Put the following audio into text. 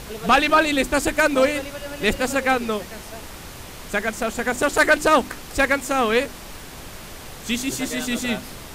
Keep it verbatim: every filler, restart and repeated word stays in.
Vale, vale, vale, le está sacando, eh. Le está sacando. Se ha cansado, se ha cansado, se ha cansado. Se ha cansado, eh. Sí, sí, sí, sí, sí, sí.